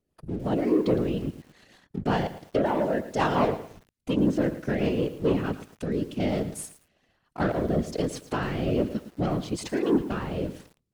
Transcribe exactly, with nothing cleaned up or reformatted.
what are you doing? But it all worked out. Things are great. We have three kids. Our oldest is five. Well, she's turning five